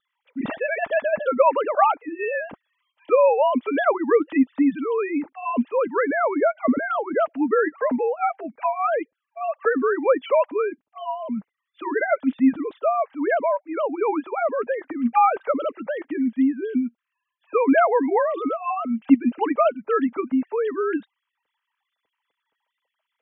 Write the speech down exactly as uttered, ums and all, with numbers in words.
Oh my rocket! So, um, so now we rotate seasonally. Um, so like right now we got coming out, we got blueberry crumble, apple pie, uh, cranberry white chocolate. Um, so we're gonna have some seasonal stuff. So we have our, you know, we always do have our Thanksgiving pies coming up for Thanksgiving season. So now we're more on the, um, keeping twenty-five to thirty cookie flavors.